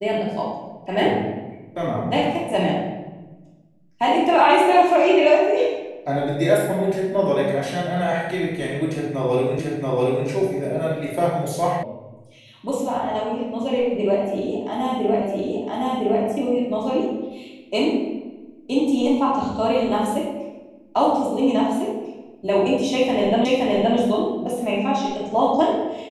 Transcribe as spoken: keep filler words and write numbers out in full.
ديت اطلاق. تمام. تمام. ده كان زمان. هل انت بقى عايز تعرف رايي دلوقتي؟ أنا بدي أفهم وجهة نظرك عشان أنا أحكي لك يعني وجهة نظري وجهة نظري ونشوف إذا أنا اللي فاهمه صح. بص بقى، انا وجهة نظري دلوقتي ايه انا دلوقتي ايه انا دلوقتي وجهة نظري ان انت ينفع تختاري لنفسك او تظلمي نفسك لو انت شايفه ان ده شايفه ان ده مش ظلم، بس ما ينفعش اطلاقا